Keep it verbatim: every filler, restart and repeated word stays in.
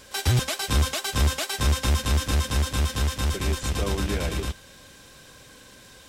Представляю.